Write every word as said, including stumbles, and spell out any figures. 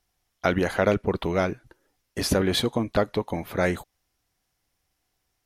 Al viajar al Portugal, estableció contacto con Fray Juan.